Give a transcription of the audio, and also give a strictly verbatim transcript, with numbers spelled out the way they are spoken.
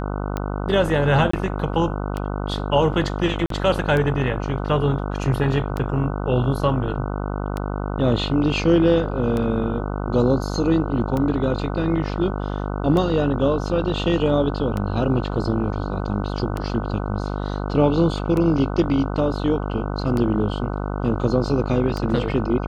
Biraz yani rehavete kapalı Avrupa çıktığı gibi çıkarsa kaybedebilir yani. Çünkü Trabzon küçümsenecek bir takım olduğunu sanmıyorum. Ya şimdi şöyle e, Galatasaray'ın ilk on biri gerçekten güçlü. Ama yani Galatasaray'da şey rehaveti var. Yani her maçı kazanıyoruz zaten. Biz çok güçlü bir takımız. Trabzonspor'un ligde bir iddiası yoktu. Sen de biliyorsun. Yani kazansa da kaybetse de hiçbir Tabii. şey değil.